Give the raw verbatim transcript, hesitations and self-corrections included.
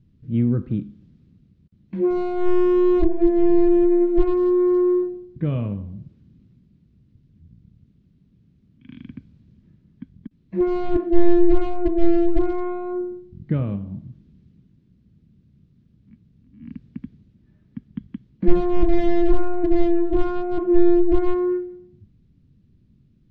You repeat. Go. Go.